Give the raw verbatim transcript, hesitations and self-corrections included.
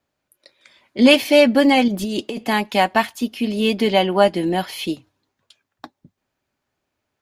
L'effet Bonaldi est un cas particulier de la loi de Murphy.